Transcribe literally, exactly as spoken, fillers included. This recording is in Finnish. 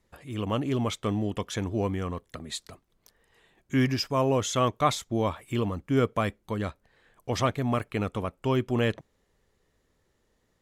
ilman ilmastonmuutoksen huomioon ottamista. Yhdysvalloissa on kasvua ilman työpaikkoja, osakemarkkinat ovat toipuneet,